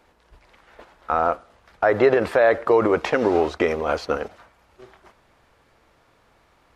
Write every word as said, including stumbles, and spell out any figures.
Uh, I did, in fact, go to a Timberwolves game last night.